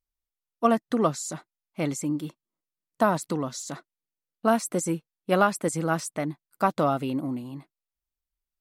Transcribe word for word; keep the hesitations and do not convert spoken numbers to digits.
Olet tulossa, Helsinki. Taas tulossa. Lastesi ja lastesi lasten katoaviin uniin.